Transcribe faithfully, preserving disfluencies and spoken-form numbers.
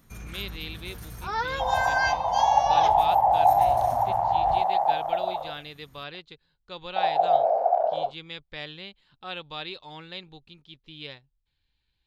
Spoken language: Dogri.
में रेलवे बुकिंग क्लर्क कन्नै गल्ल-बात करने ते चीजें दे गड़बड़ होई जाने दे बारे च घबराए दा आं की जे में पैह्‌लें हर बारी ऑनलाइन बुकिंग कीती ऐ।